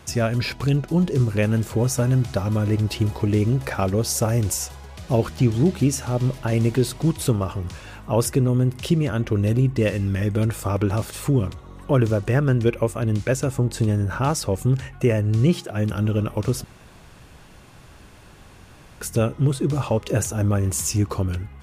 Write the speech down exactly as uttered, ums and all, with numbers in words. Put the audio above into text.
Jahr im Sprint und im Rennen vor seinem damaligen Teamkollegen Carlos Sainz. Auch die Rookies haben einiges gut zu machen, ausgenommen Kimi Antonelli, der in Melbourne fabelhaft fuhr. Oliver Bearman wird auf einen besser funktionierenden Haas hoffen, der nicht allen anderen Autos muss überhaupt erst einmal ins Ziel kommen.